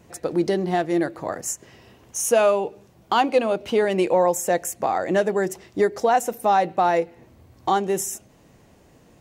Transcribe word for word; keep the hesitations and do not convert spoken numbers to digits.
but we didn't have intercourse. So I'm going to appear in the oral sex bar. In other words, you're classified by, on this